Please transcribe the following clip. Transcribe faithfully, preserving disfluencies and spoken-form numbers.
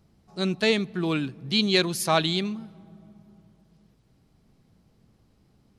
în templul din Ierusalim,